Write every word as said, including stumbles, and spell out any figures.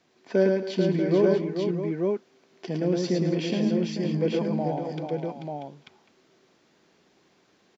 Third, Chinby Road, Chinby Road, Canossian Mission, and Bedok Mall, Bedok Mall.